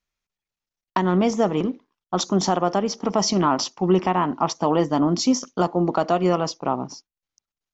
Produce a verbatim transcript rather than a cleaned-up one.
En el mes d'abril, els conservatoris professionals publicaran als taulers d'anuncis la convocatòria de les proves.